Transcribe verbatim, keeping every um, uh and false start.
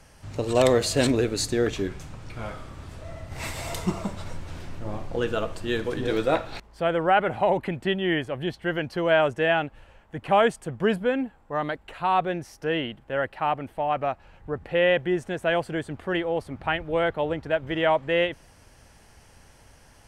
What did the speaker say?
The lower assembly of a steerer tube. Okay. Alright, I'll leave that up to you, what you yeah. do with that. So the rabbit hole continues. I've just driven two hours down the coast to Brisbane, where I'm at Carbon Steed. They're a carbon fibre repair business. They also do some pretty awesome paint work. I'll link to that video up there.